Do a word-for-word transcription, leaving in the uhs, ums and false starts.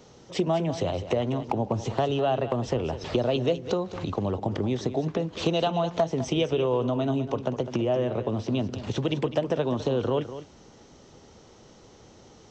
El próximo año, o sea, este año, como concejal iba a reconocerlas. Y a raíz de esto, y como los compromisos se cumplen, generamos esta sencilla pero no menos importante actividad de reconocimiento. Es súper importante reconocer el rol